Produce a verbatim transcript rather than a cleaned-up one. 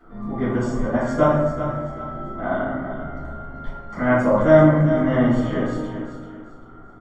We'll give this the next step. Uh, and that's all of them, and then it's just